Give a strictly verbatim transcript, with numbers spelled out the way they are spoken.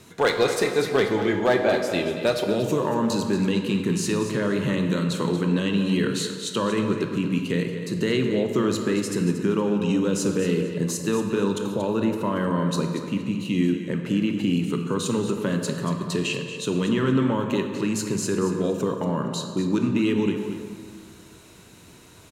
Break. Let's take this break. We'll be right back, Steven. That's what Walther Arms has been making concealed carry handguns for over ninety years, starting with the P P K. Today, Walther is based in the good old U S of A and still builds quality firearms like the P P Q and P D P for personal defense and competition. So when you're in the market, please consider Walther Arms. We wouldn't be able to...